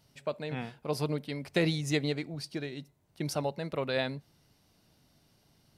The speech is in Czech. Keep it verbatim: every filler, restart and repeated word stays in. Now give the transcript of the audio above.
špatným hmm. rozhodnutím, který zjevně vyústili i tím samotným prodejem.